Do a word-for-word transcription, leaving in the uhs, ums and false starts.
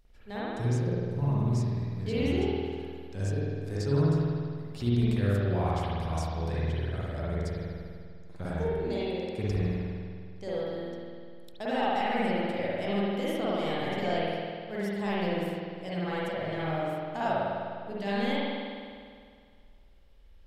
No? Does it? Hold on, let me see. Does it? Does it? Vigilant? Keeping careful watch on possible danger. Okay, that makes it. Go ahead. Maybe. Continue. Diligent. About everything we care. And with this old man, I feel like we're just kind of in the mindset right now of, oh, we've done it.